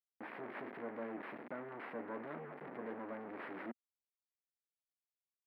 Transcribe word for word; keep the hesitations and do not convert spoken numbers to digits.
Instrukcje, które dają Ci pełną swobodę w podejmowaniu decyzji.